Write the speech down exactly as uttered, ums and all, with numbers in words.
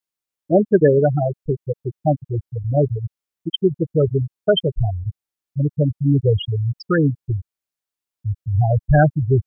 And today the House takes up this controversial measure, which gives the President special power when it comes to negotiating trade treaties. If the House passes this